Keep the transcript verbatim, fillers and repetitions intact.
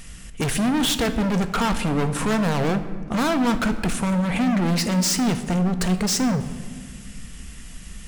If you will step into the coffee room for an hour, I'll walk up to Farmer Hendry's and see if they will take us in."